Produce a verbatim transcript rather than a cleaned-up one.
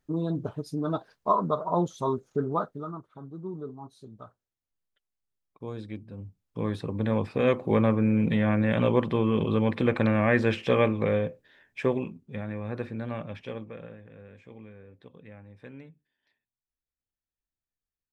بحيث ان انا اقدر اوصل في الوقت اللي انا محدده للمنصب ده. كويس جدا، كويس، ربنا يوفقك. وانا بن يعني انا برضو زي ما قلت لك انا عايز اشتغل آه، شغل يعني، وهدفي ان انا اشتغل بقى آه، شغل تق- يعني فني.